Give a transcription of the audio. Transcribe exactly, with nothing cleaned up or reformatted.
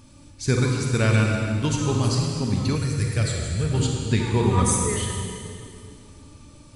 se registraran dos coma cinco millones de casos nuevos de coronavirus.